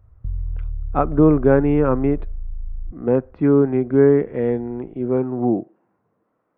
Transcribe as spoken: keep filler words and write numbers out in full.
Abdul Ghani Hamid Matthew Ngui and Ian Woo